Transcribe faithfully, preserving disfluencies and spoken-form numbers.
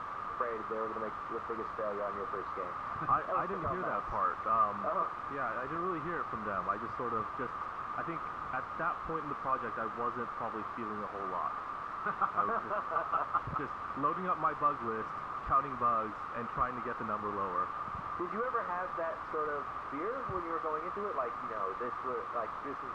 afraid they were going to make the biggest failure on your first game. I, I didn't hear that part. Um, uh-huh. Yeah, I didn't really hear it from them. I just sort of just, I think at that point in the project, I wasn't probably feeling a whole lot. I was just, just loading up my bug list, counting bugs, and trying to get the number lower. Did you ever have that sort of fear when you were going into it? Like, you know, this was, like, this is